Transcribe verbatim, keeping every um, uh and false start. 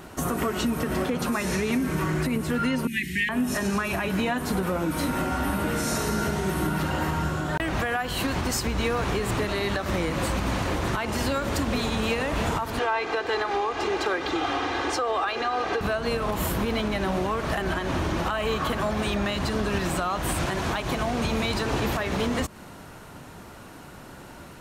The opportunity to catch my dream, to introduce my brand and my idea to the world. Where I shoot this video is Galerie Lafayette. I deserve to be here after I got an award in Turkey. So I know the value of winning an award, and, and I can only imagine the results, and I can only imagine if I win this